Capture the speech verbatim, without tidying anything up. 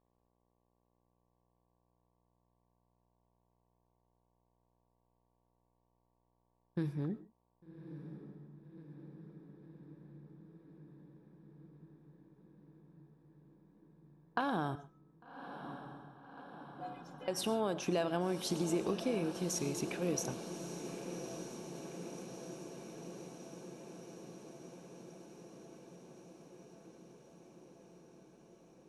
Mhm. Ah, l'application, euh, tu l'as vraiment utilisée. Ok, ok, c'est c'est curieux ça.